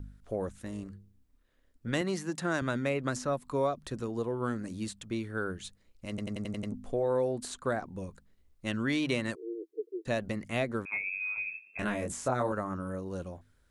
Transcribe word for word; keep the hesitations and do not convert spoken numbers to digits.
Poor thing. Many's the time I made myself go up to the little room that used to be hers, and in poor old scrapbook, and read in it had been aggravated, and I had soured on her a little.